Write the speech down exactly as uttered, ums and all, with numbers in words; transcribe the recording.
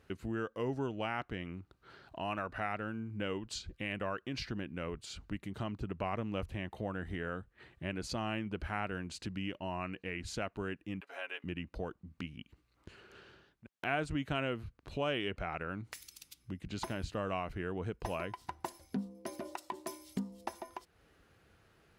If we're overlapping on our pattern notes and our instrument notes, we can come to the bottom left-hand corner here and assign the patterns to be on a separate independent MIDI port B. As we kind of play a pattern, we could just kind of start off here. We'll hit play.